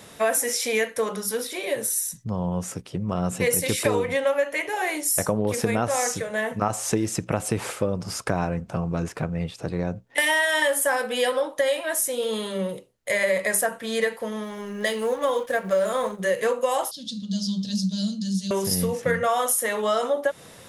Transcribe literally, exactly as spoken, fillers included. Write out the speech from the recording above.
Eu assistia todos os dias. Nossa, que massa. Então, Esse show tipo, de noventa e é dois como que você foi em nasce, Tóquio, né? nascesse pra ser fã dos caras, então, basicamente, tá ligado? É, sabe, eu não tenho assim é, essa pira com nenhuma outra banda. Eu gosto, tipo, das outras bandas. Eu Sim, super, sim. nossa, eu amo também.